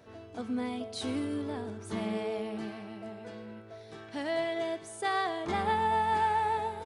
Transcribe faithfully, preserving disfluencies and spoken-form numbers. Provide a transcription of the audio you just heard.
of my true love's hair. Her lips are love.